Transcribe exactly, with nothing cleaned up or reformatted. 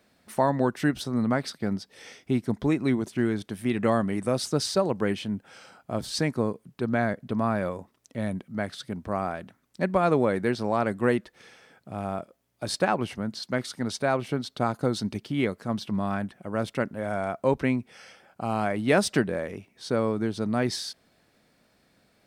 far more troops than the Mexicans, he completely withdrew his defeated army, thus the celebration of Cinco de Mayo and Mexican pride. And by the way, there's a lot of great uh, establishments, Mexican establishments. Tacos and Tequila comes to mind, a restaurant uh, opening uh, yesterday. So there's a nice